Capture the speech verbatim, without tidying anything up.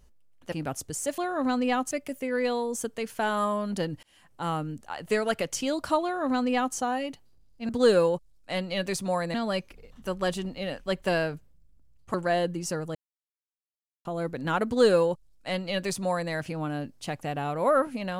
thinking about specifically around the outside ethereals that they found, and um, they're like a teal color around the outside and blue, and you know there's more in there, you know, like the legend, you know, like the red. These are like color, but not a blue, and you know there's more in there if you want to check that out, or you know